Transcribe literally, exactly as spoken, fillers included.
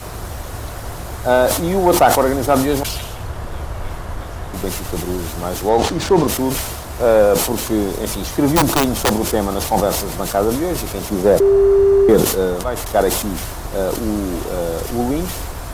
Uh, e o ataque organizado de hoje, o Benfica Bruges mais logo, e sobretudo, uh, porque, enfim, escrevi um bocadinho sobre o tema nas conversas de bancada de hoje, e quem quiser ver, uh, vai ficar aqui uh, o, uh, o link.